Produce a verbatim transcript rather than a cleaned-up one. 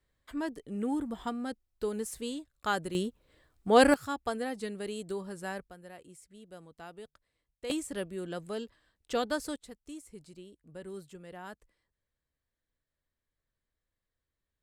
احمد نور محمد تونسوی قادری مؤرخہ پندرہ جنوری دو ہزار پندرہ عیسوی بمطابق تئیس ربیع الاول چودہ سو چھتیس ہجری بروز جمعرات